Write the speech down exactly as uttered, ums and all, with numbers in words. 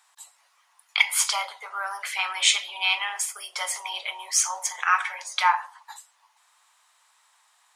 Instead, the ruling family should unanimously designate a new sultan after his death.